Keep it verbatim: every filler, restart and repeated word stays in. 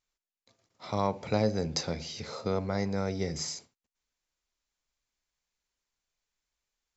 How pleasant her manner is.